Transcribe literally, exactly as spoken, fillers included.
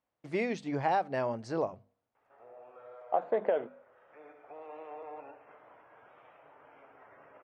views do you have now on Zillow? I think I've